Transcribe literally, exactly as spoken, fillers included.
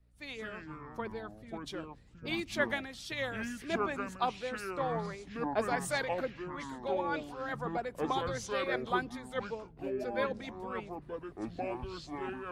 fear for their future. Each are going to share snippets of their story. As I said, it could, we could go on forever, but it's Mother's Day and lunches are booked, so they'll be brief.